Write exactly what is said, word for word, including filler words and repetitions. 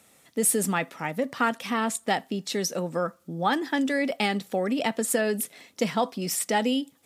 This is my private podcast that features over one hundred forty episodes to help you study,